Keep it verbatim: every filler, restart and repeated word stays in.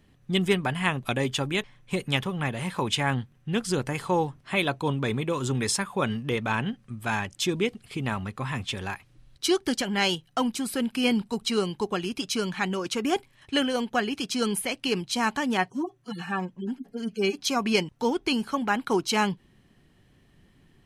Nhân viên bán hàng ở đây cho biết hiện nhà thuốc này đã hết khẩu trang, nước rửa tay khô hay là cồn bảy mươi độ dùng để sát khuẩn để bán và chưa biết khi nào mới có hàng trở lại. Trước thực trạng này, ông Chu Xuân Kiên, Cục trưởng Cục Quản lý Thị trường Hà Nội cho biết, lực lượng quản lý thị trường sẽ kiểm tra các nhà thuốc, cửa hàng, đứng y tế treo biển, cố tình không bán khẩu trang.